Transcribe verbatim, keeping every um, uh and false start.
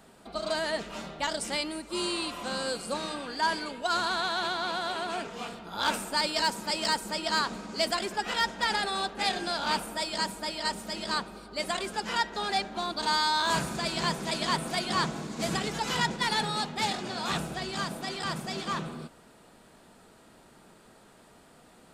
Car c'est nous qui faisons la loi. Ah, ça ira, ça ira, ça ira, les aristocrates à la lanterne. Ah, ça ira, ça ira, ça ira, les aristocrates on les pendra. Ah, ça ira, ça ira, ça ira, les aristocrates à la lanterne. Ah, ça ira, ça ira, ça ira.